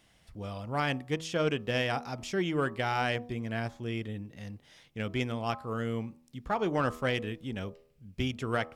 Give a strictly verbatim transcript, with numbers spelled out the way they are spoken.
Well, and Ryan, good show today. I, I'm sure you were a guy, being an athlete and, and, you know, being in the locker room, you probably weren't afraid to, you know, be direct